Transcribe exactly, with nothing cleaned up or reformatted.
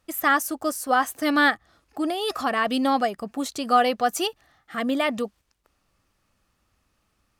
सासुको स्वास्थ्यमा कुनै खराबी नभएको पुष्टि गरेपछि हामीलाई ढुक्क